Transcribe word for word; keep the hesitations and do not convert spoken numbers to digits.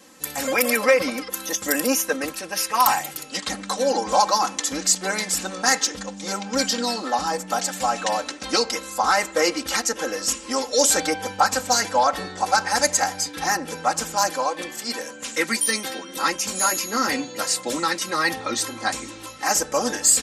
And when you're ready, just release them into the sky. You can call or log on to experience the magic of the original live butterfly garden. You'll get five baby caterpillars. You'll also get the Butterfly Garden pop-up habitat and the Butterfly Garden feeder. Everything for nineteen ninety-nine plus four ninety-nine post and packing. As a bonus,